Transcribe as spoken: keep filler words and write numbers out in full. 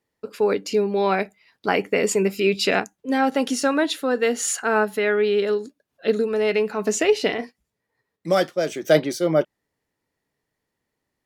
look forward to more like this in the future. Now, thank you so much for this uh, very il- illuminating conversation. My pleasure. Thank you so much.